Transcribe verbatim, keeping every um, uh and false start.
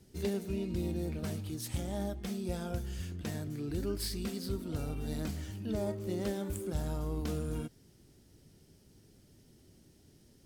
Every minute like it's happy hour. Plant little seeds of love and let them flower.